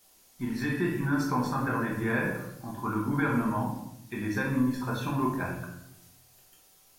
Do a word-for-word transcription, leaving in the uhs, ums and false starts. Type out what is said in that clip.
Ils étaient une instance intermédiaire entre le gouvernement et les administrations locales.